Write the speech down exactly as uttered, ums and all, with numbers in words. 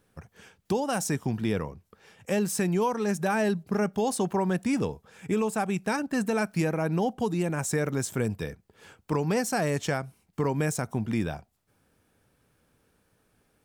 Todas se cumplieron. El Señor les da el reposo prometido, y los habitantes de la tierra no podían hacerles frente. Promesa hecha, promesa cumplida.